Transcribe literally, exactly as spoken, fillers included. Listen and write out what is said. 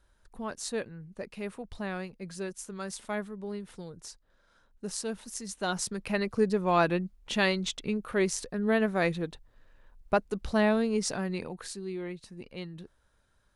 quite certain that careful ploughing exerts the most favourable influence. The surface is thus mechanically divided, changed, increased and renovated, but the ploughing is only auxiliary to the end.